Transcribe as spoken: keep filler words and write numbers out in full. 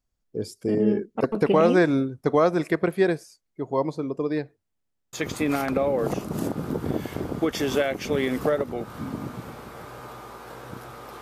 Este, Mm, ¿te, te ok. acuerdas del, te acuerdas del qué prefieres que jugamos el otro día? sixty-nine dollars, which is actually incredible.